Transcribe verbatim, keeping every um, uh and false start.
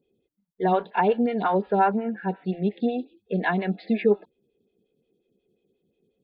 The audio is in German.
Laut eigenen Aussagen hat sie Mickey in einem Psycho